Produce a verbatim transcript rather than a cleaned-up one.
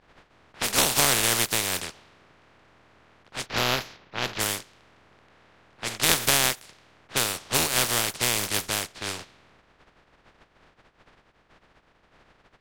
I go hard at everything I do. I cuss, I drink, I give back to whoever I can give back to.